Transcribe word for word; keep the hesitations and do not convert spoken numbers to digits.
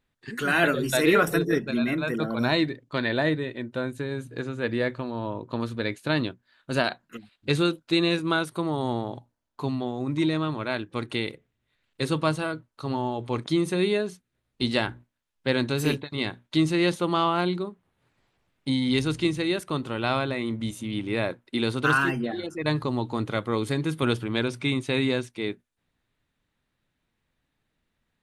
Claro, y sería Intentaría bastante intentar deprimente, la hablando con verdad. aire, con el aire, entonces eso sería como, como súper extraño. O sea, eso tienes más como, como un dilema moral, porque eso pasa como por quince días y ya. Pero entonces él Sí, tenía quince días tomaba algo y esos quince días controlaba la invisibilidad. Y los otros ah, quince ya. días eran como contraproducentes por los primeros quince días que